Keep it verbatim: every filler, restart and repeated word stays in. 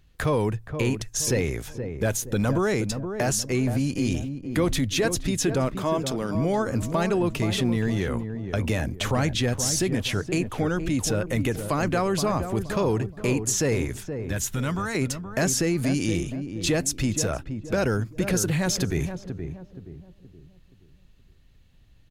Code, Code eight save. save. That's the number eight, S A V E. Go to jets pizza dot com to learn more and find a location near you. Again, try Jet's signature eight-corner pizza and get five dollars off with code eight save. That's the number eight, S A V E. Jet's Pizza. Better because it has to be.